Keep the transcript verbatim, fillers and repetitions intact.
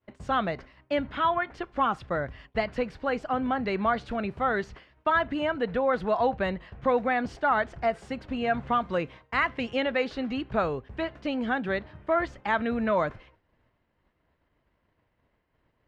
Summit, Empowered to Prosper, that takes place on Monday, March twenty-first. five p m the doors will open. Program starts at six p m promptly at the Innovation Depot, fifteen hundred First Avenue North.